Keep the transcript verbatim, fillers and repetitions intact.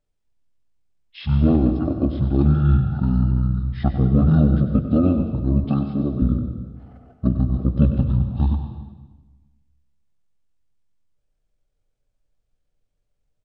Sí, vaya, al final eh, se formaría un resultado, al final ustedes fueron los, los de mejor contenido.